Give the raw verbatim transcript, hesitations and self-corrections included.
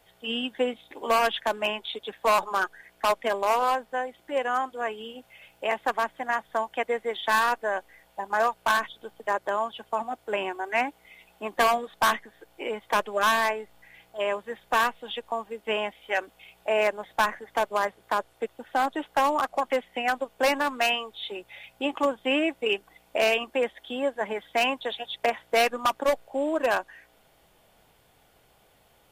possíveis, logicamente de forma cautelosa, esperando aí essa vacinação que é desejada da maior parte dos cidadãos de forma plena, né? Então, os parques estaduais, é, os espaços de convivência é, nos parques estaduais do Estado do Espírito Santo estão acontecendo plenamente. Inclusive, é, em pesquisa recente, a gente percebe uma procura